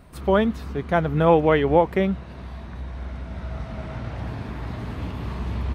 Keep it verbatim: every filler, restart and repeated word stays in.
point, so you kind of know where you're walking.